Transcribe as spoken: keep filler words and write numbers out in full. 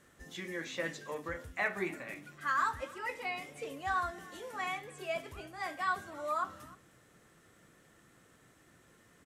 Junior sheds over everything. 好 ，It's your turn， 请用英文写的评论告诉我。